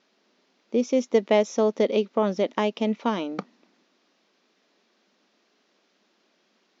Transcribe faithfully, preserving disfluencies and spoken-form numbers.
This is the best salted egg prawns that I can find.